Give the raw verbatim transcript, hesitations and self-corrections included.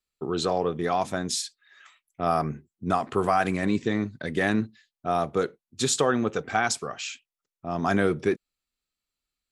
result of the offense um, not providing anything again, uh, but just starting with the pass rush. Um, I know that